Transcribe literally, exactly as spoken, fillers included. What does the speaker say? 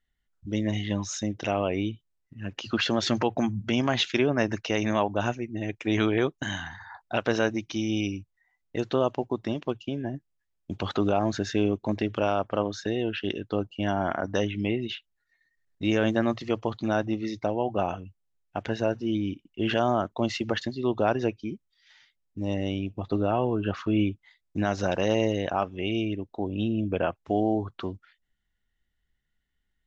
bem na região central aí. Aqui costuma ser um pouco bem mais frio, né, do que aí no Algarve, né, creio eu. Apesar de que eu tô há pouco tempo aqui, né, em Portugal. Não sei se eu contei para para você, eu, che- eu tô aqui há, há dez meses e eu ainda não tive a oportunidade de visitar o Algarve. Apesar de eu já conheci bastante lugares aqui, né, em Portugal. Eu já fui em Nazaré, Aveiro, Coimbra, Porto.